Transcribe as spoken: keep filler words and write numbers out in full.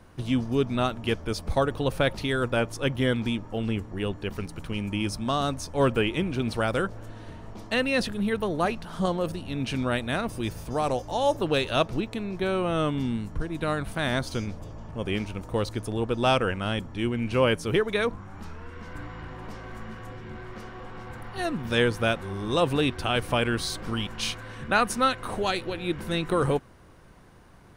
you would not get this particle effect here. That's, again, the only real difference between these mods, or the engines, rather. And yes, you can hear the light hum of the engine right now. If we throttle all the way up, we can go um, pretty darn fast, and, well, the engine, of course, gets a little bit louder, and I do enjoy it. So here we go. And there's that lovely TIE Fighter screech. Now, it's not quite what you'd think or hope.